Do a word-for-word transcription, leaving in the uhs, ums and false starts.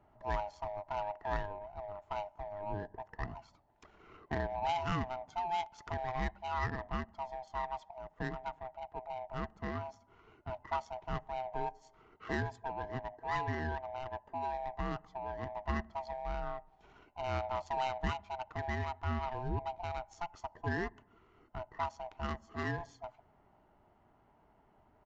my single parent goal in the Faith in the War podcast. Um, we have in two weeks coming up here a baptism service. We have four different people being baptized, and Chris and Kathleen Booth's house, but we'll have a pool here and we'll have a pool in the back, so we'll have the baptism there. And uh, so I invite you to come over there. We'll begin at six o'clock at Chris and Kath's house. If